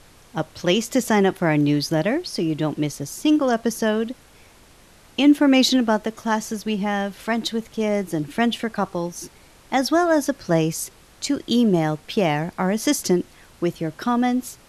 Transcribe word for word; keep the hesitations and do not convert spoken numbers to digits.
a place to sign up for our newsletter so you don't miss a single episode, information about the classes we have, French with Kids and French for Couples, as well as a place to email Pierre, our assistant, with your comments,